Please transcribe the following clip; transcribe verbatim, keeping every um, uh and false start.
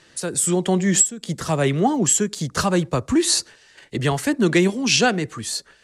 Ça, sous-entendu, ceux qui travaillent moins ou ceux qui travaillent pas plus, eh bien en fait ne gagneront jamais plus.